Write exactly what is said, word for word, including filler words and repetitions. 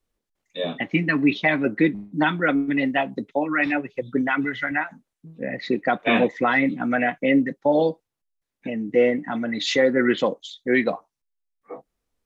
Yeah. I think that we have a good number. I'm going to end up the poll right now. We have good numbers right now. Actually, a couple yeah. offline. I'm going to end the poll, and then I'm going to share the results. Here we go.